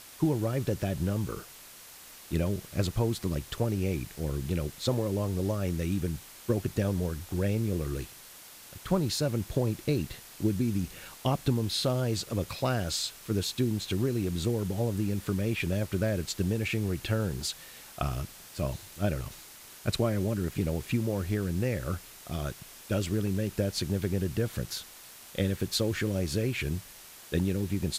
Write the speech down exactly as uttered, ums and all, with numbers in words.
Who arrived at that number? You know, as opposed to like twenty-eight, or, you know, somewhere along the line they even broke it down more granularly. twenty-seven point eight would be the optimum size of a class for the students to really absorb all of the information. After that, it's diminishing returns. Uh, so, I don't know. That's why I wonder if, you know, a few more here and there uh, does really make that significant a difference. And if it's socialization, then, you know, if you can